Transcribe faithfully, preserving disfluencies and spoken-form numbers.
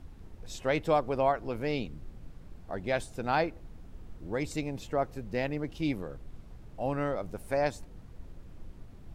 Straight Talk with Art Levine. Our guest tonight, racing instructor Danny McKeever, owner of the Fast